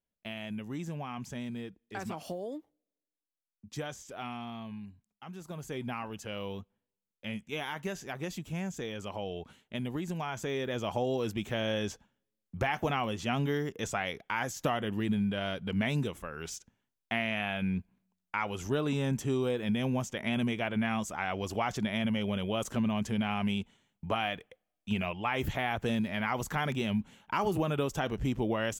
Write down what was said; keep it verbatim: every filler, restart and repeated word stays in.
And the reason why I'm saying it is as my, a whole, just um, I'm just gonna say Naruto, and yeah, I guess I guess you can say as a whole. And the reason why I say it as a whole is because back when I was younger, it's like I started reading the the manga first, and I was really into it. And then once the anime got announced, I was watching the anime when it was coming on Toonami, but you know, life happened, and I was kind of getting, I was one of those type of people where it's,